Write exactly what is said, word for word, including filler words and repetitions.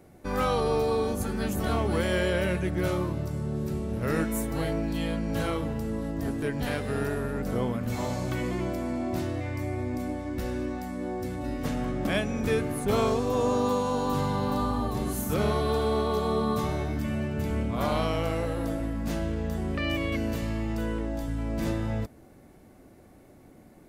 Rose and there's nowhere to go. Hurts when you know that they're never going home. And it's oh so hard.